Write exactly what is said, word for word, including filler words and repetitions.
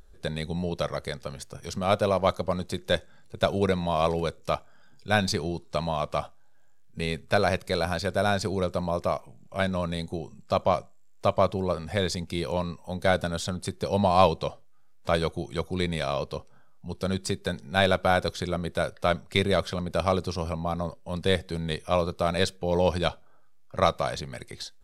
sitten niin kuin muuta rakentamista. Jos me ajatellaan vaikkapa nyt sitten tätä Uudenmaan-aluetta, Länsi-Uuttamaata, niin tällä hetkellähän sieltä Länsi-Uudeltamaalta ainoa niin kuin tapa, tapa tulla Helsinkiin on, on käytännössä nyt sitten oma auto tai joku, joku linja-auto, mutta nyt sitten näillä päätöksillä mitä, tai kirjauksilla, mitä hallitusohjelmaan on, on tehty, niin aloitetaan Espoo-Lohja rata esimerkiksi.